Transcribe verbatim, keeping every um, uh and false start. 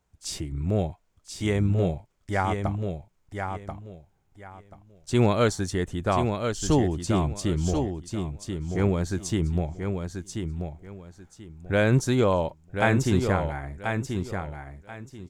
倾没、缄默、压倒、压倒。经文二十节提到肃静静默，原文是静默，原文是静默。人只有安静下来，安静下来，安静